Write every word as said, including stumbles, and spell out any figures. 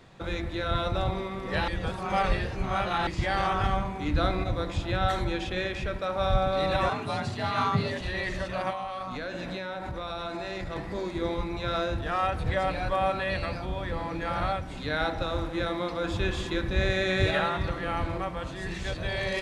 इदं वक्ष्याम्यशेषतः यज्ञात्वा नेह भूयोऽन्यत् ज्ञातव्यमवशिष्यते